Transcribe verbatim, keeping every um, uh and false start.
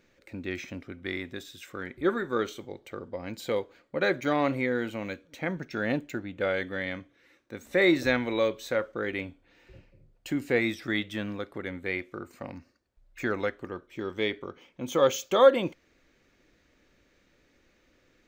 conditions would be. This is for an irreversible turbine. So what I've drawn here is on a temperature entropy diagram, the phase envelope separating two-phase region, liquid and vapor, from pure liquid or pure vapor. And so our starting